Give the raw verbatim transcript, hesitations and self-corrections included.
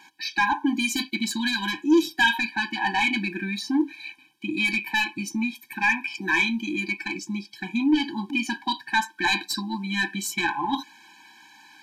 starten diese Episode, oder ich darf euch heute alleine begrüßen. Die Erika ist nicht krank, nein, die Erika ist nicht verhindert und dieser Podcast bleibt so, wie er bisher auch.